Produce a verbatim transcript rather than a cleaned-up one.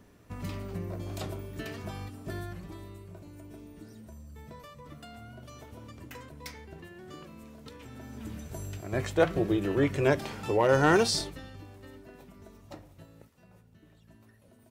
Our next step will be to reconnect the wire harness.